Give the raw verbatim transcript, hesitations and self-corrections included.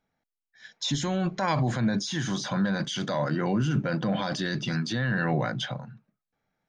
其中大部分的技术层面的指导由日本动画界顶尖人物完成。